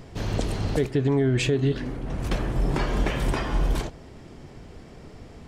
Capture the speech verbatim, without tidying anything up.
Beklediğim gibi bir şey değil.